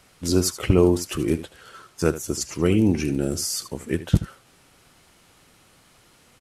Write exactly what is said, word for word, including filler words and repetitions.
this close to it that the strangeness of it